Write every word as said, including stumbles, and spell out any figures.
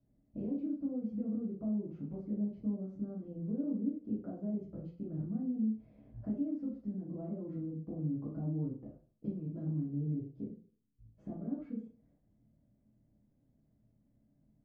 Я чувствовала себя вроде получше. После ночного сна на ИВЛ легкие казались почти нормальными, хотя я, собственно говоря, уже не помню, каково это — иметь нормальные легкие. Собравшись,